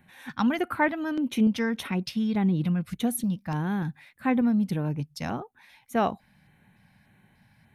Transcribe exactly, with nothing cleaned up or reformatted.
아무래도 cardamom, ginger, chai tea라는 이름을 붙였으니까 cardamom이 들어가겠죠. 그래서